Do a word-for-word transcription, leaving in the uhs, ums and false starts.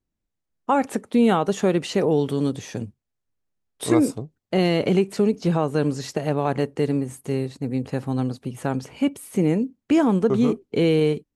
Artık dünyada şöyle bir şey olduğunu düşün. Tüm Nasıl? e, elektronik cihazlarımız işte ev aletlerimizdir, ne bileyim telefonlarımız, bilgisayarımız hepsinin bir anda Hı bir hı.